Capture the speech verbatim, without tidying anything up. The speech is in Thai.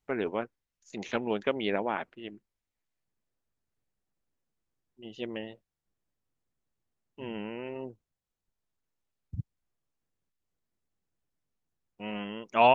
ก็หรือว่าสิ่งคำนวณก็มีแล้วว่าพี่มีใช่ไหมอืมอืมอ๋อ